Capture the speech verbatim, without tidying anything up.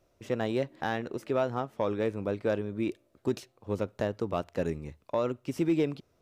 आई है। एंड उसके बाद हाँ फॉल गाइज मोबाइल के बारे में भी कुछ हो सकता है तो बात करेंगे। और किसी भी गेम की